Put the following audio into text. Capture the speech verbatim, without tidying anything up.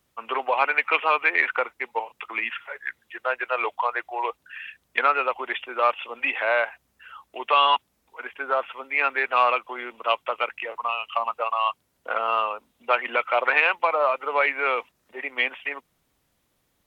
ਅੰਦਰੋਂ ਬਾਹਰ ਨਹੀਂ ਨਿਕਲ ਸਕਦੇ। ਇਸ ਕਰਕੇ ਬਹੁਤ ਤਕਲੀਫ ਹੈ। ਜਿੰਨਾ ਜਿੰਨਾ ਲੋਕਾਂ ਦੇ ਕੋਲ ਜਿਹਨਾਂ ਦਾ ਕੋਈ ਰਿਸ਼ਤੇਦਾਰ ਸੰਬੰਧੀ ਹੈ ਉਹ ਤਾਂ ਰਿਸ਼ਤੇਦਾਰ ਸੰਬੰਧੀਆਂ ਦੇ ਨਾਲ ਕੋਈ ਰਾਬਤਾ ਕਰਕੇ ਆਪਣਾ ਖਾਣਾ ਦਾਣਾ ਦਾ ਹੀਲਾ ਕਰ ਰਹੇ ਹੈ, ਪਰ ਅਦਰਵਾਈਜ਼ ਜਿਹੜੀ ਮੇਨ ਸਟ੍ਰੀਮ